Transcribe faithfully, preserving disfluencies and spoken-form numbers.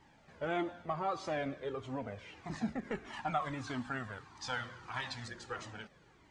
Um, my heart's saying it looks rubbish, and that we need to improve it. So, I hate to use the expression, but it